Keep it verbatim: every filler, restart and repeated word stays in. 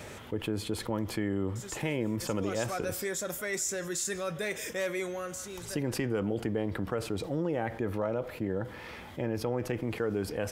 which is just going to tame some of the S's. So you can see the multiband compressor is only active right up here, and it's only taking care of those S